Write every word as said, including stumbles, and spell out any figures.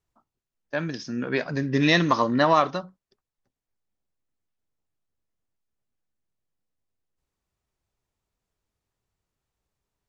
Sen bilirsin. Bir din- dinleyelim bakalım ne vardı?